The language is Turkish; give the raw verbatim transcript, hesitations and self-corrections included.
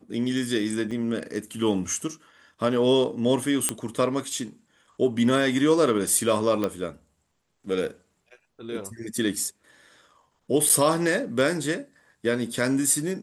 İngilizce izlediğimde etkili olmuştur. Hani o Morpheus'u kurtarmak için o binaya giriyorlar ya böyle silahlarla filan. Böyle Hatırlıyorum. T-Rex. O sahne bence yani kendisinin